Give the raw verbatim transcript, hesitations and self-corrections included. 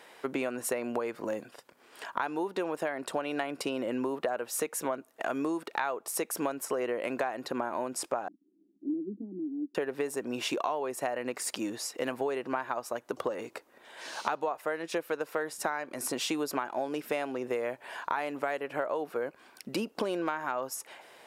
would be on the same wavelength. I moved in with her in twenty nineteen and moved out of six month, uh, moved out six months later and got into my own spot. And every time I asked her to visit me, she always had an excuse and avoided my house like the plague. I bought furniture for the first time, and since she was my only family there, I invited her over, deep cleaned my house,